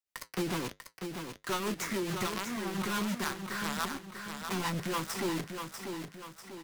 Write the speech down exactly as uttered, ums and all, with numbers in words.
You don't, you don't go to dot com dot com and you'll see, you'll see, you'll see.